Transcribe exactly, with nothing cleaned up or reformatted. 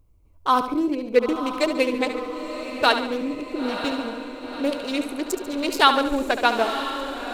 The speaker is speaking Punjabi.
ਆਖਰੀ ਰੇਲ ਗੱਡੀ ਨਿਕਲ ਗਈ ਹੈ। ਕੱਲ੍ਹ ਮੇਰੀ ਇੱਕ ਮੀਟਿੰਗ ਹੈ, ਮੈਂ ਇਸ ਵਿੱਚ ਕਿਵੇਂ ਸ਼ਾਮਲ ਹੋ ਸਕਾਂਗਾ?